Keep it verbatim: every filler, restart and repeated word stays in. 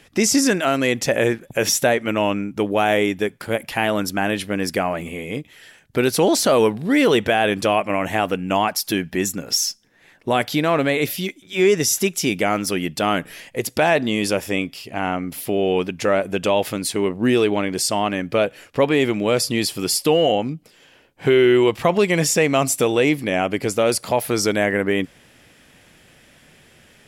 This isn't only a, t- a statement on the way that Kaelin's management is going here, but it's also a really bad indictment on how the Knights do business. Like, you know what I mean? If you, you either stick to your guns or you don't. It's bad news, I think, um, for the the Dolphins, who are really wanting to sign him, but probably even worse news for the Storm, who are probably going to see Munster leave now because those coffers are now going to be in.